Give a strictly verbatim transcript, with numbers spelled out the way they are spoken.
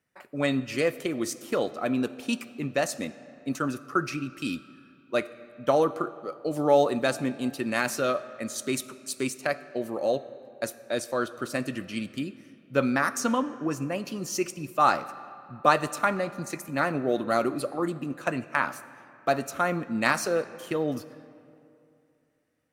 when J F K was killed, I mean, the peak investment in terms of per G D P, like dollar per overall investment into NASA and space space tech overall, as as far as percentage of G D P, the maximum was nineteen sixty-five. By the time nineteen sixty-nine rolled around, it was already being cut in half. By the time NASA killed